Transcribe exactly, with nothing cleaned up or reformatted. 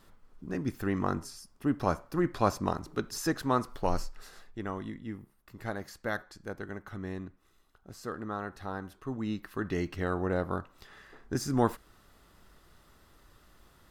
maybe three months, three plus, three plus months, but six months plus, you know, you, you can kind of expect that they're going to come in a certain amount of times per week for daycare or whatever. This is more